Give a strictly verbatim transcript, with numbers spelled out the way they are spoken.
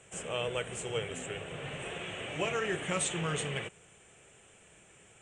uh, like the solar industry. What are your customers in the